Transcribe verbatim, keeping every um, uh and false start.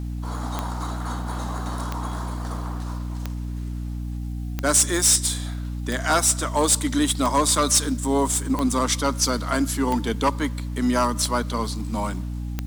Das ist der erste ausgeglichene Haushaltsentwurf in unserer Stadt seit Einführung der Doppik im Jahre zweitausendneun.